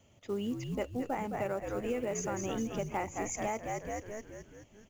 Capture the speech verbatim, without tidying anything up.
توییت به او و امپراتوری رسانه‌ای که تأسیس کرد